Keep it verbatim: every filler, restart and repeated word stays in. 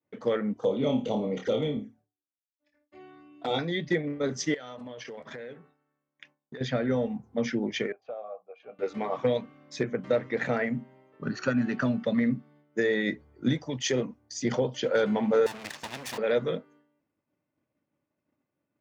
ככל כל יום כמה מכתבים. אני הייתי מציע משהו אחר. יש היום משהו שיצא בזמן האחרון, ספר דרכי חיים, והזכרתי את זה כמה פעמים, זה ליקוד של שיחות, מכתבים של הרב,